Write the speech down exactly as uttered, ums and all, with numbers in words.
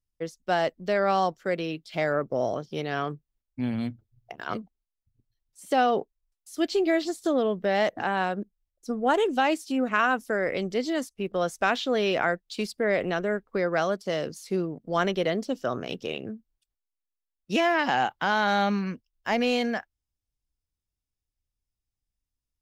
but they're all pretty terrible, you know? Mm-hmm. Yeah. So switching gears just a little bit. Um, so what advice do you have for Indigenous people, especially our Two-Spirit and other queer relatives who want to get into filmmaking? Yeah. Um, I mean,